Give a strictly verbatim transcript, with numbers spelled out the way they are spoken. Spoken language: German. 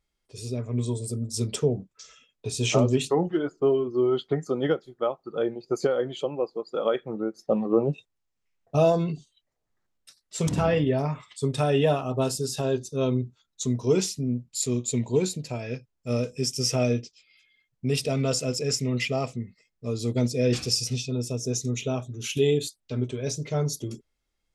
Das ist einfach nur so ein Symptom. Das ist schon also wichtig. Irgendwie ist so, so, klingt so negativ behaftet eigentlich. Das ist ja eigentlich schon was, was du erreichen willst dann, oder nicht? Ähm, zum Teil ja, zum Teil ja, aber es ist halt ähm, zum größten, zu, zum größten Teil äh, ist es halt nicht anders als Essen und Schlafen. Also ganz ehrlich, das ist nicht anders als Essen und Schlafen. Du schläfst, damit du essen kannst, du